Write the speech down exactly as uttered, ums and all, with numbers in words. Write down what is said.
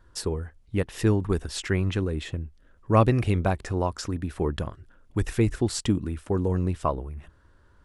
Sore, yet filled with a strange elation, Robin came back to Locksley before dawn, with faithful Stuteley forlornly following him.